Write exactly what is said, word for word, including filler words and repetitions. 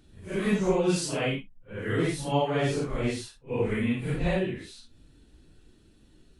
If the control is slight, a very small rise of price will bring in competitors.